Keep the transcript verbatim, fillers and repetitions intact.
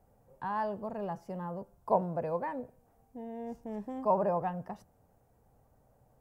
algo relacionado con Breogán, uh-huh. Cobreogán Castilla.